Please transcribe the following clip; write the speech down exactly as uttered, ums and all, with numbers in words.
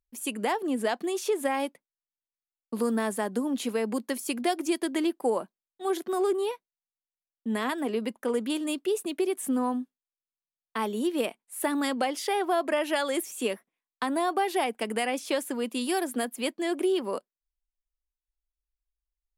всегда внезапно исчезает. Луна задумчивая, будто всегда где-то далеко. Может, на Луне? Нана любит колыбельные песни перед сном. Оливия — самая большая воображала из всех. Она обожает, когда расчесывает ее разноцветную гриву.